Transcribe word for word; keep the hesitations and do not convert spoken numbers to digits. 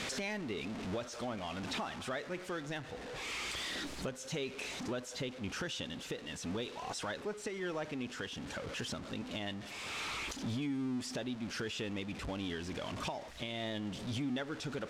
understanding what's going on in the times, right? Like, for example, let's take let's take nutrition and fitness and weight loss, right? Let's say you're like a nutrition coach or something, and you studied nutrition maybe twenty years ago in college, and you never took it